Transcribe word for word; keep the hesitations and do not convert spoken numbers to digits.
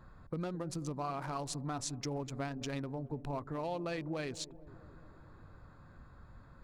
Remembrances of our house, of Master George, of Aunt Jane, of Uncle Parker, all laid waste.